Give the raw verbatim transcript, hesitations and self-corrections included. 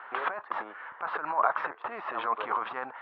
En fait, pas seulement accepter ces gens qui reviennent,